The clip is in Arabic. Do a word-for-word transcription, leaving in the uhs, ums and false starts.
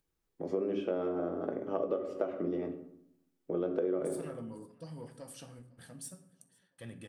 ما اظنش ه- هقدر استحمل يعني. ولا انت ايه بص، انا رأيك؟ لما رحتها رحتها في شهر خمسة، كانت